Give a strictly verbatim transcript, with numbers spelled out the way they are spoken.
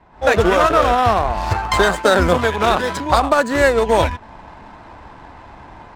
어, 너 미안하잖아. 제 스타일로. 반바지에 요거.